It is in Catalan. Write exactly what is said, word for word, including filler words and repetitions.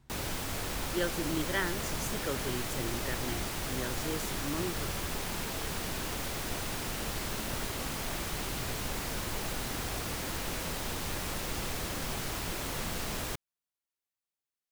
I els immigrants sí que utilitzen internet i els és molt important.